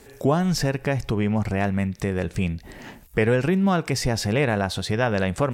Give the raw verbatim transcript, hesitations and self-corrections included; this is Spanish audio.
cuán cerca estuvimos realmente del fin. Pero el ritmo al que se acelera la sociedad de la información